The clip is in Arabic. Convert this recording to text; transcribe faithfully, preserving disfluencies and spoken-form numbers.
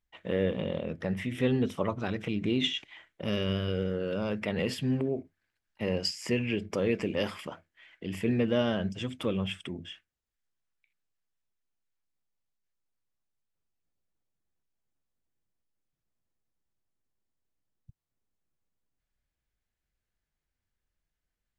آه، كان في فيلم اتفرجت عليه في الجيش. آه، كان اسمه آه، سر طاقية الإخفاء. الفيلم ده انت شفته ولا ما شفتوش؟